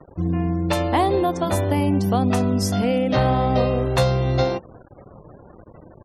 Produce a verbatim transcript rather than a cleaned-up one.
En dat was het eind van ons heelal.